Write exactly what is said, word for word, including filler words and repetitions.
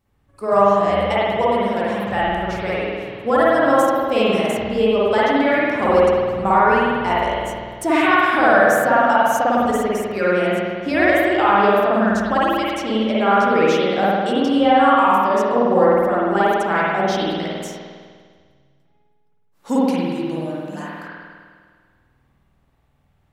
girlhood and womanhood have been portrayed. One of the most famous being the legendary poet Mari Evans. To have her sum up some of this experience, here is the audio from her twenty fifteen inauguration of Indiana Authors Award for Lifetime Achievement. Who can be born black?